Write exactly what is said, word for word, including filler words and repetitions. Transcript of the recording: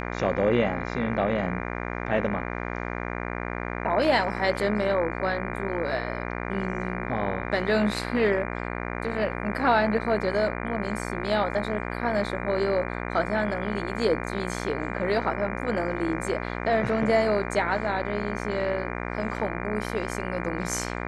小导演、新人导演拍的吗？导演我还真没有关注哎，嗯，哦，反正是。就是你看完之后觉得莫名其妙，但是看的时候又好像能理解剧情，可是又好像不能理解，但是中间又夹杂着一些很恐怖血腥的东西。